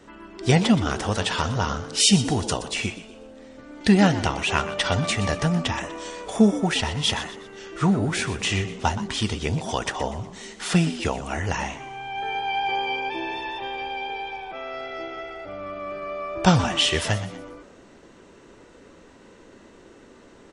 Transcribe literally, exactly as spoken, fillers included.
沿着码头的长廊信步走去，对岸岛上成群的灯盏忽忽闪闪，如无数只顽皮的萤火虫飞涌而来。傍晚时分，